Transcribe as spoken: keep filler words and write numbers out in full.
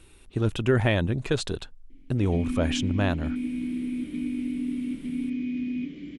He lifted her hand and kissed it in the old-fashioned manner.